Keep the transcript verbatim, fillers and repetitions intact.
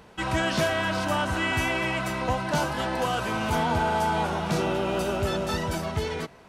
Que j'ai choisi aux quatre coins du monde.